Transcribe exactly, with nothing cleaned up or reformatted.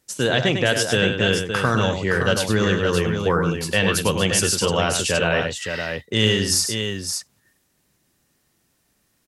The, I think that's the, the, the kernel here. That's really, really important. And it's what links us to The Last Jedi is, is